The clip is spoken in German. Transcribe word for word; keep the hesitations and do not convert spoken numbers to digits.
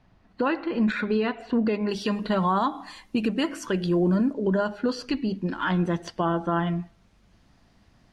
Sollte in schwer zugänglichem Terrain wie Gebirgsregionen oder Flussgebieten einsetzbar sein.